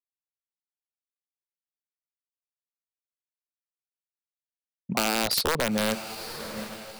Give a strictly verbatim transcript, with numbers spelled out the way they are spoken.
まあ、そうだね。